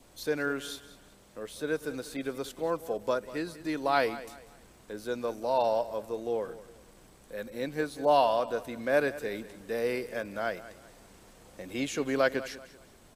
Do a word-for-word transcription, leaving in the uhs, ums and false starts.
sinners, nor sitteth in the seat of the scornful, but his delight is in the law of the Lord. And in his law doth he meditate day and night. And he shall be like a tree